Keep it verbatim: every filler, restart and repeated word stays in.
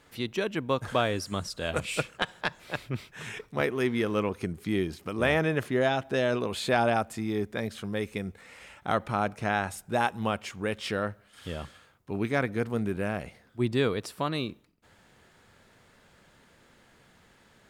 If you judge a book by his mustache, might leave you a little confused. But Landon, if you're out there, a little shout out to you. Thanks for making our podcast that much richer. Yeah. But we got a good one today. We do. It's funny.